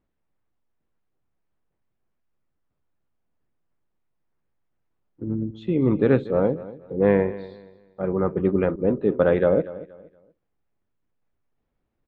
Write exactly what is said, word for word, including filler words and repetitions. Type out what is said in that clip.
Mm, sí, me interesa, ¿eh? ¿Tenés alguna película en mente para ir a ver?